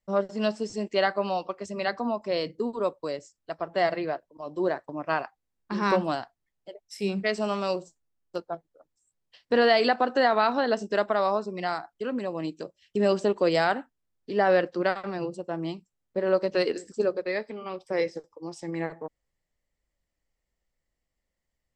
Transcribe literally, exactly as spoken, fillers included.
Mejor si no se sintiera como, porque se mira como que duro, pues, la parte de arriba, como dura, como rara, Ajá, incómoda. sí. Eso no me gustó tanto. Pero de ahí la parte de abajo, de la cintura para abajo, se mira, yo lo miro bonito. Y me gusta el collar y la abertura me gusta también. Pero lo que te, sí, lo que te digo es que no me gusta eso, cómo se mira.